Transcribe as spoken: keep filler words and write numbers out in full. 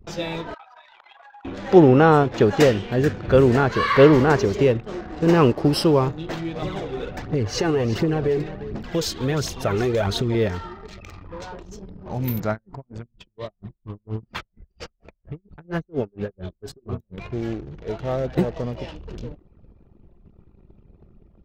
布鲁纳酒店还是格鲁纳酒格鲁纳酒店，就那种枯树啊。哎、欸，像哎，你去那边，不是没有长那个啊树叶啊。我唔知，看什么树啊？嗯嗯。哎、欸，那是我们的人不是吗？枯，下骹听可能。